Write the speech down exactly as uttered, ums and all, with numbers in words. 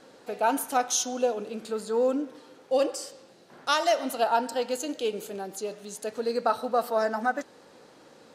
für Ganztagsschule und Inklusion. Und alle unsere Anträge sind gegenfinanziert, wie es der Kollege Bachhuber vorher noch mal beschrieben hat.